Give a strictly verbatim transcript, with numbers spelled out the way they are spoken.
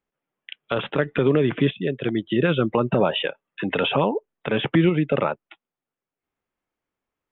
Es tracta d'un edifici entre mitgeres en planta baixa, entresòl, tres pisos i terrat.